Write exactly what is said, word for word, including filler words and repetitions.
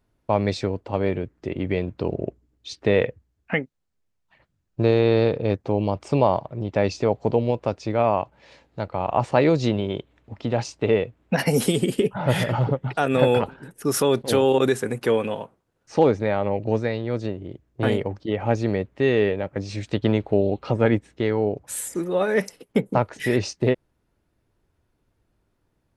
晩飯を食べるってイベントをして、はい。で、えっと、まあ、妻に対しては子供たちが、なんか朝よじに起き出して、はい。あの、なんか、そう早そう、朝ですよね、今日の。そうですね、あの、午前よじにはい。起き始めて、なんか自主的にこう、飾り付けをすごい。作成して、